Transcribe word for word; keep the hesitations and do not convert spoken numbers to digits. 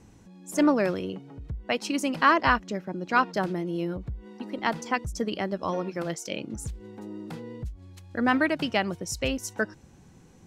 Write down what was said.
Similarly, by choosing Add After from the drop-down menu, you can add text to the end of all of your listings. Remember to begin with a space for